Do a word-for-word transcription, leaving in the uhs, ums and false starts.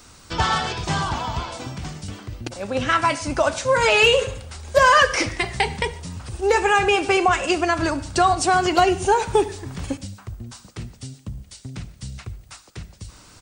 We have actually got a tree. Look! Never know, me and B might even have a little dance around it later.